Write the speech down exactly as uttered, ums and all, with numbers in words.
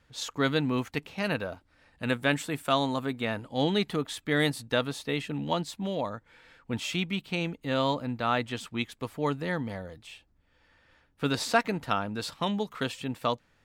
Scriven moved to Canada and eventually fell in love again, only to experience devastation once more when she became ill and died just weeks before their marriage. For the second time, this humble Christian felt